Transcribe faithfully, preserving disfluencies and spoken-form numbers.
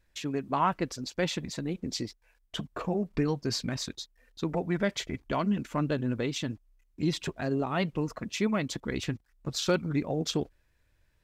with markets and specialists and agencies to co-build this message. So what we've actually done in front-end innovation is to align both consumer integration, but certainly also